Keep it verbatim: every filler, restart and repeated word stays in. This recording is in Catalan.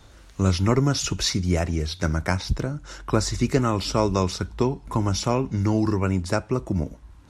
Les normes subsidiàries de Macastre classifiquen el sòl del sector com a sòl no urbanitzable comú.